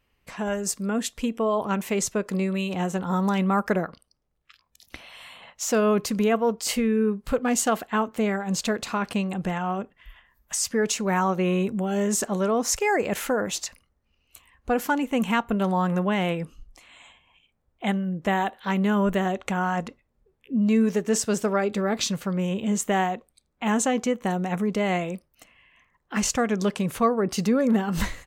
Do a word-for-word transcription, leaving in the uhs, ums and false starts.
because most people on Facebook knew me as an online marketer. So to be able to put myself out there and start talking about spirituality was a little scary at first. But a funny thing happened along the way, and that I know that God knew that this was the right direction for me, is that as I did them every day, I started looking forward to doing them.